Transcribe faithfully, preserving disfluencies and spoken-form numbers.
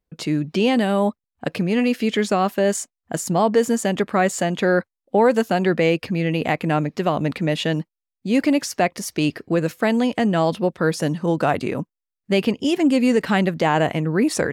to D N O, a community futures office, a small business enterprise center, or the Thunder Bay Community Economic Development Commission, you can expect to speak with a friendly and knowledgeable person who will guide you. They can even give you the kind of data and research